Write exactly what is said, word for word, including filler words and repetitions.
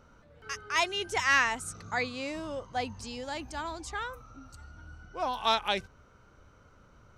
I need to ask, are you, like, do you like Donald Trump? Well, I, I